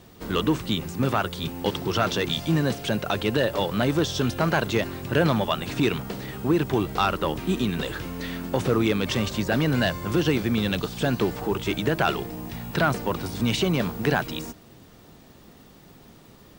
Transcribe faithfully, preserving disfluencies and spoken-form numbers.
Lodówki, zmywarki, odkurzacze i inny sprzęt A G D o najwyższym standardzie renomowanych firm Whirlpool, Ardo i innych. Oferujemy części zamienne wyżej wymienionego sprzętu w hurcie i detalu. Transport z wniesieniem gratis.